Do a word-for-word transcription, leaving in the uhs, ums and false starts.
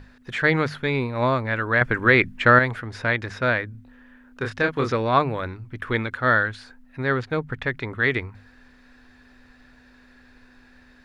The train was swinging along at a rapid rate, jarring from side to side. The step was a long one between the cars, and there was no protecting grating.